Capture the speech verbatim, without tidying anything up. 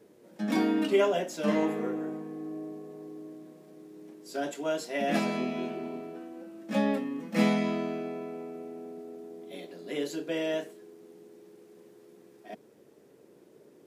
till it's over. Such was heaven. And Elizabeth